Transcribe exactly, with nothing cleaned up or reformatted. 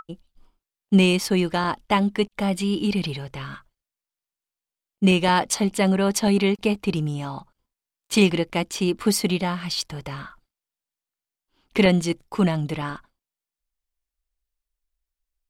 내 소유가 땅끝까지 이르리로다. 내가 철장으로 저희를 깨뜨리며 질그릇같이 부수리라 하시도다. 그런즉 군왕들아,